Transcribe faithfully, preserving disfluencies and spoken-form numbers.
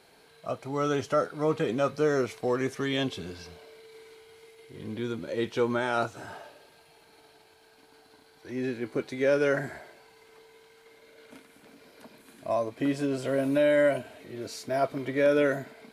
up to where they start rotating up there is forty-three inches. You can do the H O math. It's easy to put together. All the pieces are in there. You just snap them together.